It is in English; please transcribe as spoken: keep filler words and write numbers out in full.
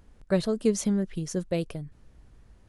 Gretel gives him a piece of bacon.